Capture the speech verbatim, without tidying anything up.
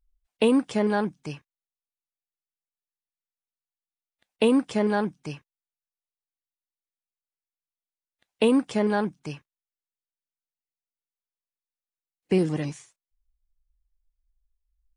Einkennandi. Einkennandi. Einkennandi. Bifreið.